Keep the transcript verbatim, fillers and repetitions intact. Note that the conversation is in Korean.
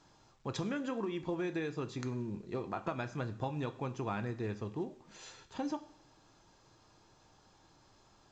뭐 전면적으로 이 법에 대해서 지금 아까 말씀하신 법 여건 쪽 안에 대해서도 찬성